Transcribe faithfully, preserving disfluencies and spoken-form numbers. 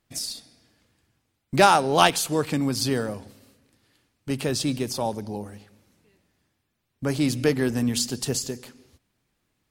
God likes working with zero because He gets all the glory. But He's bigger than your statistic.